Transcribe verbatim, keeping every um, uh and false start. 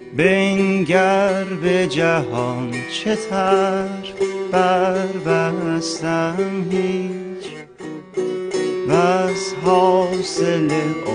بنگر به جهان چه طرف بربستم هیچ و از حاصل